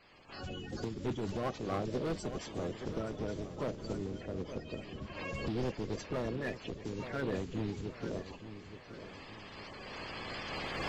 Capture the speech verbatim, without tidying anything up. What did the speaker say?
The individual brought to line will also display to guard their request for the internal system. The unit will display a match if the entire needs the correct.